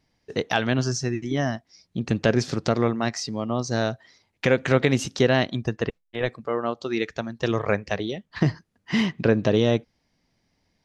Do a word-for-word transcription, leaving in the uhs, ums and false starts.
eh, al menos ese día, intentar disfrutarlo al máximo, ¿no? O sea, creo, creo que ni siquiera intentaría ir a comprar un auto directamente, lo rentaría. Rentaría